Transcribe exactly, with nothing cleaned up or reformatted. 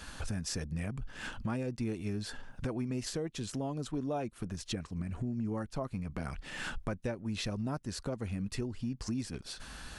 Then said Neb, my idea is that we may search as long as we like for this gentleman whom you are talking about, but that we shall not discover him till he pleases.